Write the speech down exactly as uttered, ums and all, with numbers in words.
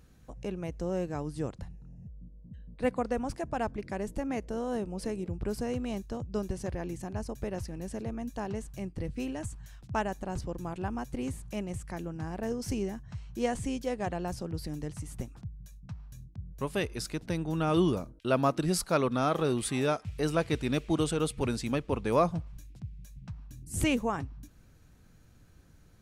el método de Gauss-Jordan. Recordemos que para aplicar este método debemos seguir un procedimiento donde se realizan las operaciones elementales entre filas para transformar la matriz en escalonada reducida y así llegar a la solución del sistema. Profe, es que tengo una duda. ¿La matriz escalonada reducida es la que tiene puros ceros por encima y por debajo? Sí, Juan.